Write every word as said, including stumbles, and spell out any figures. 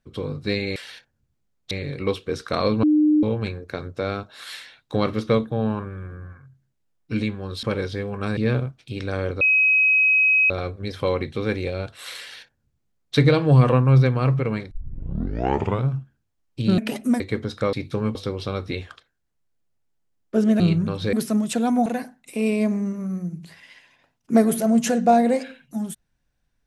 de eh, los pescados. Más que todo, me encanta comer pescado con limón, parece una delicia y la verdad mis favoritos sería, sé que la mojarra no es de mar, pero me encanta mojarra y Me que- me- ¿qué pescadito me te gustan a ti? Pues mira, Y no me sé, gusta mucho la morra, em, me gusta mucho el bagre,